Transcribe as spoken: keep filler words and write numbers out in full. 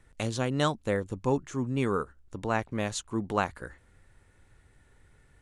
As I knelt there, the boat drew nearer, the black mass grew blacker.